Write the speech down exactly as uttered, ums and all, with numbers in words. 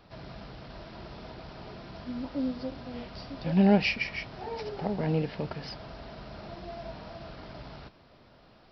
What music is No, no, no, shh, shh, shh. That's the part where I need to focus.